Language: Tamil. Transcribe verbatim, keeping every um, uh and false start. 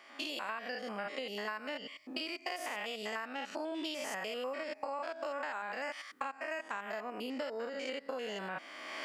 ஆடுறது மட்டும் இல்லாமல் விரித்த சடை இல்லாமல் பூம்பிய சடையோடு கோபத்தோடு ஆடுற அப்புற தாண்டவம் இந்த ஒரு திருக்கோயில்